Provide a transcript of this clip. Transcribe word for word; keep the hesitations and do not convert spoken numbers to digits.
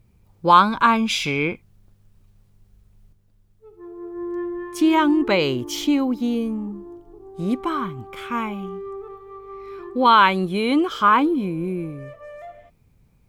王安石。江北秋阴一半开，晚云寒雨